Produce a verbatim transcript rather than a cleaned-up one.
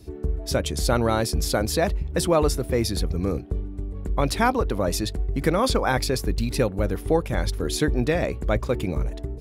such as sunrise and sunset, as well as the phases of the moon. On tablet devices, you can also access the detailed weather forecast for a certain day by clicking on it.